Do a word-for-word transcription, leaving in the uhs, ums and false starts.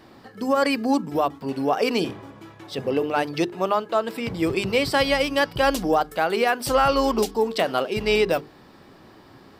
dua ribu dua puluh dua ini. Sebelum lanjut menonton video ini, saya ingatkan buat kalian selalu dukung channel ini